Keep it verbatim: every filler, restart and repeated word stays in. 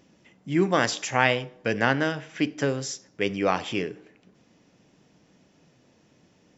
You must try Banana Fritters when you are here